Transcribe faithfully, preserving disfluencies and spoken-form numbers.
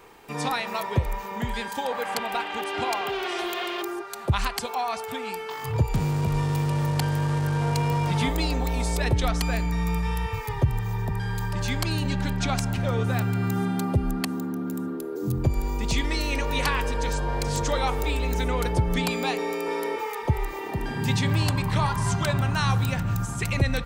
Time like we're moving forward from a backwards path. I had to ask, please, did you mean what you said just then? Did you mean you could just kill them? Did you mean that we had to just destroy our feelings in order to be men? Did you mean we can't swim and now we are sitting in the